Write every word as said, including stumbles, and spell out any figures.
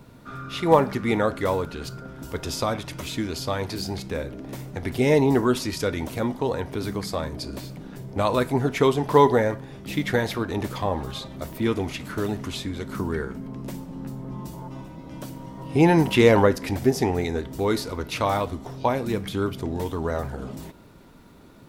She wanted to be an archaeologist, but decided to pursue the sciences instead, and began university studying chemical and physical sciences. Not liking her chosen program, she transferred into commerce, a field in which she currently pursues a career. Hina Jan writes convincingly in the voice of a child who quietly observes the world around her.